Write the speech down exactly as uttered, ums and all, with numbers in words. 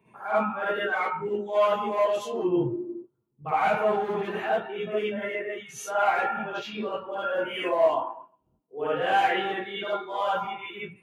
محمدا عبد الله ورسوله بعثه بالحق بين يدي الساعة بشيرا ونذيرا وداعيا إلى الله بإذنه